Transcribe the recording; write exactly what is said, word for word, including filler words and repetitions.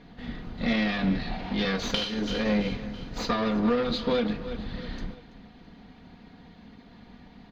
And yes, that is a solid rosewood